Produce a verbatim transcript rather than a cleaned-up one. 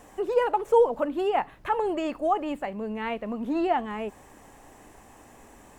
เฮี้ยต้องสู้กับคนเฮี้ยถ้ามึงดีกูก็ดีใส่มึงไงแต่มึงเฮี้ยไง